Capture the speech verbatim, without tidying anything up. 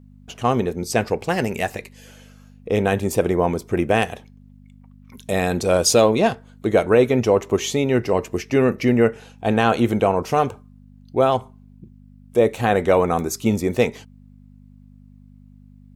communism, central planning ethic in nineteen seventy-one was pretty bad. And uh, so, yeah, we got Reagan, George Bush Senior, George Bush Junior, and now even Donald Trump. Well, they're kind of going on this Keynesian thing.